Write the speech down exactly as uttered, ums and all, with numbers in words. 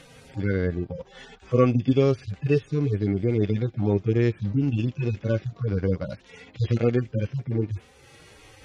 Fueron detidos tres hombres de Millán y Heredia como autores de un delito de tráfico de drogas, que se revela perfectamente